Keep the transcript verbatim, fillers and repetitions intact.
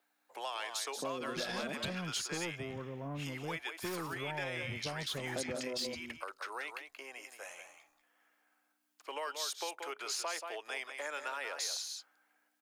blind, so others let him into the city. He waited three days, refusing to eat or drink anything. The Lord spoke to a disciple named Ananias.